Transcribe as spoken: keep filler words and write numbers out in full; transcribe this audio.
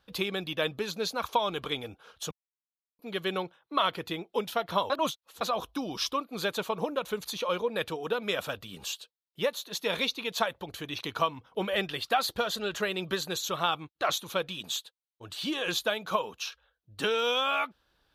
Themen, die dein Business nach vorne bringen. Zum Gewinnung, Marketing und Verkauf. Dass auch du Stundensätze von hundertfünfzig Euro netto oder mehr verdienst. Jetzt ist der richtige Zeitpunkt für dich gekommen, um endlich das Personal Training Business zu haben, das du verdienst. Und hier ist dein Coach, Dirk